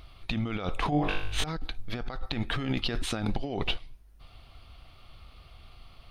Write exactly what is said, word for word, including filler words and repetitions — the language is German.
Die Müller tot, sagt, wer backt dem König jetzt sein Brot?